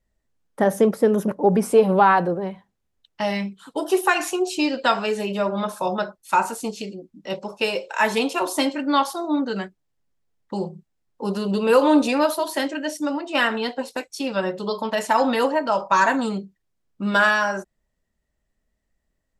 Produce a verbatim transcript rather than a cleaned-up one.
Tá sempre sendo observado, né? É. O que faz sentido, talvez aí de alguma forma faça sentido, é porque a gente é o centro do nosso mundo, né? Pô, o do, do meu mundinho, eu sou o centro desse meu mundinho, é a minha perspectiva, né? Tudo acontece ao meu redor, para mim. Mas